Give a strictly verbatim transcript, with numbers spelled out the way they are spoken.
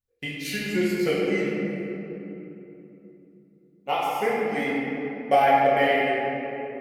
He chooses to lead, not simply by commanding,